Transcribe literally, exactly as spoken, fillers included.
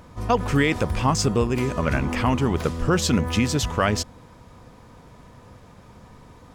Help create the possibility of an encounter with the person of Jesus Christ